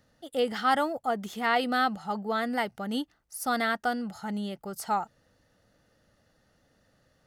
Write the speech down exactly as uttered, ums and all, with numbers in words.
एघारौँ अध्यायमा भगवानलाई पनि सनातन भनिएको छ।